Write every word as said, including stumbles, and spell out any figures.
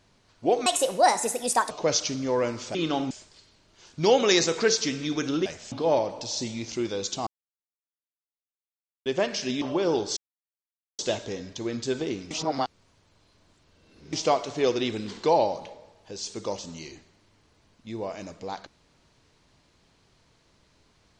What makes it worse is that you start to question your own faith. Normally, as a Christian, you would leave God to see you through those times. But eventually, you will step in to intervene. You start to feel that even God has forgotten you. You are in a black.